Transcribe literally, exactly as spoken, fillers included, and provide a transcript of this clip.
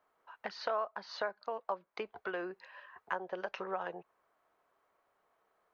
I saw a circle of deep blue and the little round